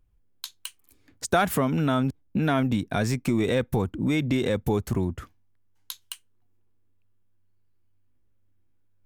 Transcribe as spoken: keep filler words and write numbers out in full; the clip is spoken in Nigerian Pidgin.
Start from Nnamdi Azikiwe Airport wey dey Airport Road.